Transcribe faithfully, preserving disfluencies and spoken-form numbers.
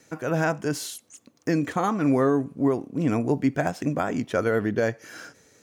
not going to have this in common where we'll, you know, we'll be passing by each other every day.